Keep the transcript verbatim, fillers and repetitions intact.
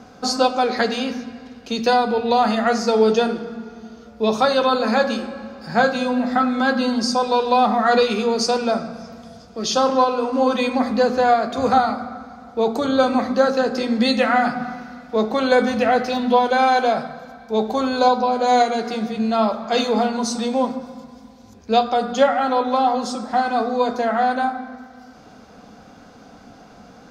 أصدق الحديث كتاب الله عز وجل، وخير الهدي هدي محمد صلى الله عليه وسلم، وشر الأمور محدثاتها، وكل محدثة بدعة، وكل بدعة ضلالة، وكل ضلالة في النار. أيها المسلمون، لقد جعل الله سبحانه وتعالى